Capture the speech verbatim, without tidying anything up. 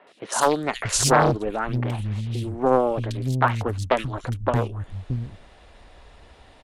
His whole neck swelled with anger. He roared and his back was bent like a bow.